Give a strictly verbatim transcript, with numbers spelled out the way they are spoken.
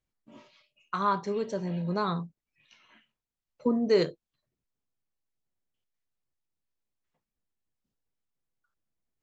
아, 두 글자 되는구나. 본드.